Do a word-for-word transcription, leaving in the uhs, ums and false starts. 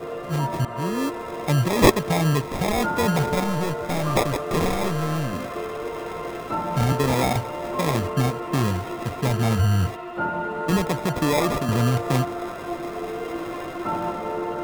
and based upon the character, behavior, promises that I need. I'm going to ask faith, not fear, to flood my heart. We look at situations and we think,